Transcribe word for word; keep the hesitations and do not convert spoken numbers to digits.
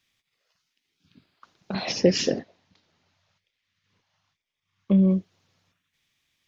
啊，是是，嗯